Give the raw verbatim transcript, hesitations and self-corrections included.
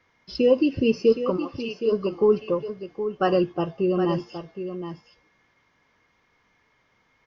Eligió edificios como sitios de culto para el partido nazi.